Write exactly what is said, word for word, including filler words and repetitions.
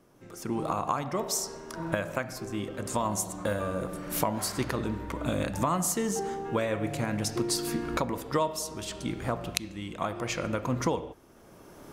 Through uh, eye drops, uh, thanks to the advanced uh, pharmaceutical uh, advances, where we can just put a couple of drops which keep, help to keep the eye pressure under control.